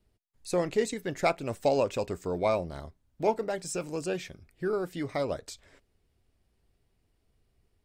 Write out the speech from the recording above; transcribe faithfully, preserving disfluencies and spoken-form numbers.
So in case you've been trapped in a fallout shelter for a while now, welcome back to Civilization. Here are a few highlights.